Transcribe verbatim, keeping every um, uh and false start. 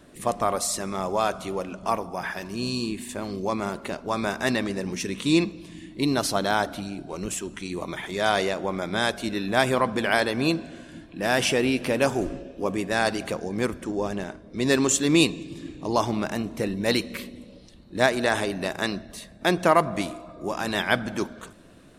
فطر السماوات والأرض حنيفا وما, ك... وما أنا من المشركين إن صلاتي ونسكي ومحياي ومماتي لله رب العالمين لا شريك له وبذلك أمرت وأنا من المسلمين اللهم أنت الملك لا إله إلا أنت أنت ربي وأنا عبدك